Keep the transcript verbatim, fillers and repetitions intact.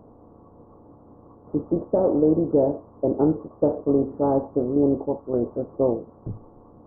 She seeks out Lady Death and unsuccessfully tries to reincorporate her soul.